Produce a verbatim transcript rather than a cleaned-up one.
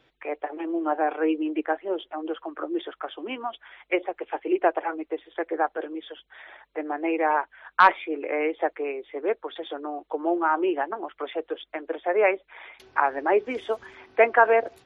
que tamén unha das reivindicacións é un dos compromisos que asumimos, esa que facilita trámites, esa que dá permisos de maneira áxil, esa que se ve, pois eso, non, como unha amiga, non, os proxectos empresariais. Ademais diso, ten que haber